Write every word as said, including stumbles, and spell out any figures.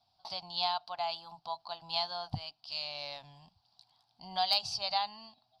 tenía por ahí un poco el miedo de que no la hicieran